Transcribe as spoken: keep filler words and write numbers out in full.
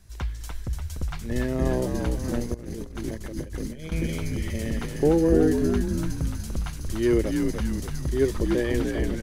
Now I'm going to back up at the main and forward. Beautiful, beautiful day.